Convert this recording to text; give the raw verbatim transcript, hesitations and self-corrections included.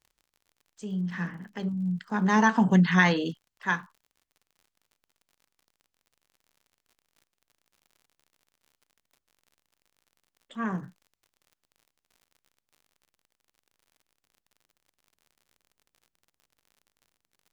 จริงค่ะเป็นความน่ารักของคนไทยค่ะค่ะ